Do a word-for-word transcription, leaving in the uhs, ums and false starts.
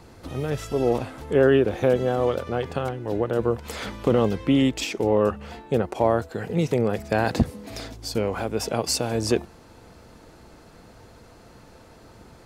A nice little area to hang out at nighttime or whatever. Put it on the beach or in a park or anything like that. So have this outside zip